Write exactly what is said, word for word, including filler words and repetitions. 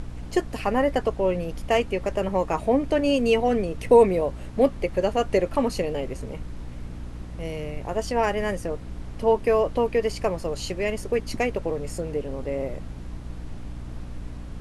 ちょっと離れたところに行きたいっていう方の方が本当に日本に興味を持ってくださってるかもしれないですね。えー、私はあれなんですよ。東京、東京でしかもその渋谷にすごい近いところに住んでるので、